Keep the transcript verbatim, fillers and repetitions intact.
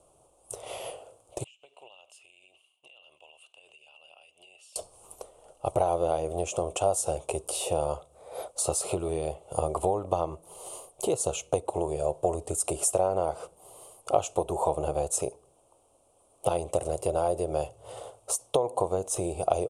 Tých špekulácií nielen bolo vtedy, ale aj dnes. A práve aj v dnešnom čase, keď sa schyľuje k voľbám, tie sa špekuluje o politických stranách až po duchovné veci. Na internete nájdeme toľko vecí aj